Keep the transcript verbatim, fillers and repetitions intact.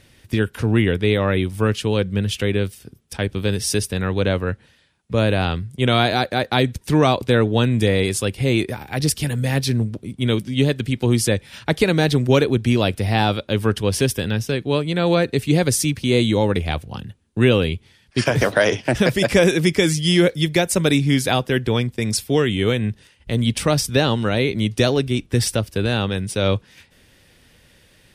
their career. They are a virtual administrative type of an assistant or whatever. But, um, you know, I, I, I threw out there one day, it's like, hey, I just can't imagine, you know, you had the people who say, I can't imagine what it would be like to have a virtual assistant. And I said, well, you know what? If you have a C P A, you already have one, really. Because, right. because because you, you've got somebody who's out there doing things for you, and, and you trust them, right? And you delegate this stuff to them. And so